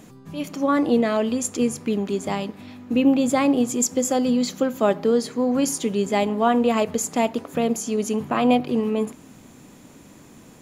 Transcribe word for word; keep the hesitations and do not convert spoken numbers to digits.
Fifth one in our list is beam design. Beam design is especially useful for those who wish to design one D hypostatic frames using finite dimensions.